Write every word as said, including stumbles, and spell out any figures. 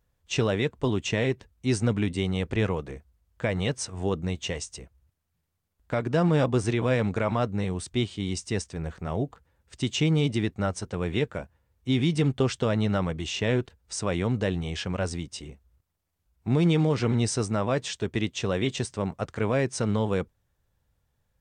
человек получает из наблюдения природы. Конец вводной части. Когда мы обозреваем громадные успехи естественных наук в течение девятнадцатого века и видим то, что они нам обещают в своем дальнейшем развитии, мы не можем не сознавать, что перед человечеством открывается новое